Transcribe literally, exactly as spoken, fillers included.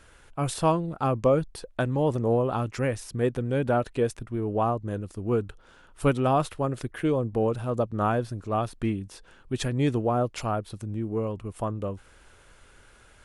Our song, our boat, and more than all, our dress, made them no doubt guess that we were wild men of the wood, for at last one of the crew on board held up knives and glass beads, which I knew the wild tribes of the New World were fond of.